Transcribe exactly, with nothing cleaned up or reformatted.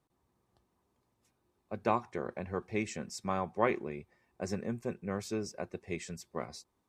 A doctor and her patient smile brightly as an infant nurses at the patient's breast.